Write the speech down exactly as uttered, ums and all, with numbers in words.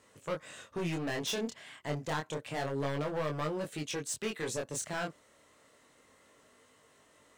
who you mentioned, and Doctor Catalona were among the featured speakers at this conference.